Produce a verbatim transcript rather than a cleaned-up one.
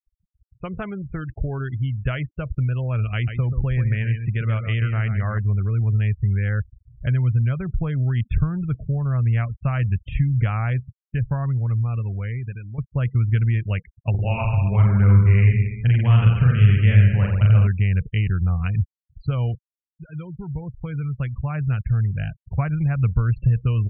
sometime in the third quarter, he diced up the middle at an I S O, I S O play and managed to get about eight or nine yards when there really wasn't anything there. And there was another play where he turned the corner on the outside, the two guys stiff-arming one of them out of the way, that it looked like it was going to be like a loss, one or no gain, and he wound up turning it again for like another gain of eight or nine. So those were both plays that it's like Clyde's not turning that. Clyde doesn't have the burst to hit those